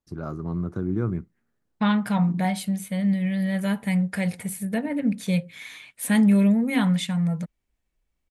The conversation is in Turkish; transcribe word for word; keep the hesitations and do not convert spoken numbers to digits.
lazım. Anlatabiliyor muyum? Kankam ben şimdi senin ürününe zaten kalitesiz demedim ki. Sen yorumumu yanlış anladın.